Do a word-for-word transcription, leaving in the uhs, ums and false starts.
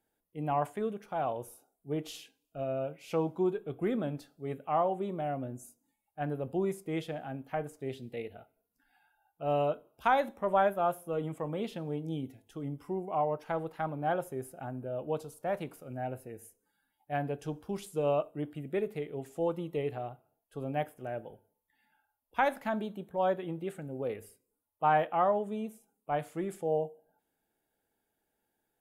In our field trials, which uh, show good agreement with R O V measurements and the buoy station and tide station data. Uh, P I D provides us the information we need to improve our travel time analysis and uh, water statics analysis, and uh, to push the repeatability of four D data to the next level. P I D can be deployed in different ways, by R O Vs, by free fall,